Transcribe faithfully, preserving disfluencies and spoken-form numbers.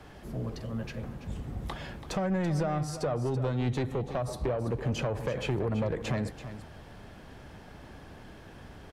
for telemetry. Tony's asked, uh, will the new G four Plus be able to control factory automatic trans